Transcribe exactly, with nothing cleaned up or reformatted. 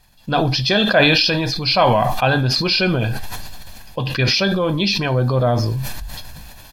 Nauczycielka jeszcze nie słyszała, ale my słyszymy. Od pierwszego nieśmiałego razu.